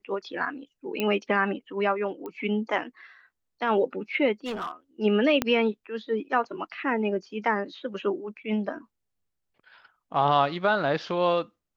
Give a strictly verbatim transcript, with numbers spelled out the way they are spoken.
做提拉米苏，因为提拉米苏要用无菌蛋，但我不确定啊，你们那边就是要怎么看那个鸡蛋是不是无菌的？啊，一般来说